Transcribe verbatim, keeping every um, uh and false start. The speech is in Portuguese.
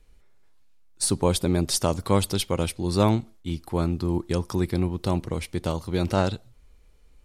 Supostamente está de costas para a explosão e quando ele clica no botão para o hospital rebentar,